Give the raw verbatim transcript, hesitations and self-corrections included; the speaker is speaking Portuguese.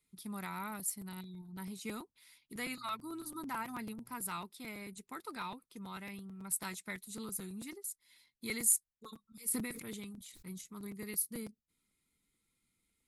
que morasse na, na região. E daí logo nos mandaram ali um casal que é de Portugal, que mora em uma cidade perto de Los Angeles. E eles vão receber pra gente. A gente mandou o endereço dele.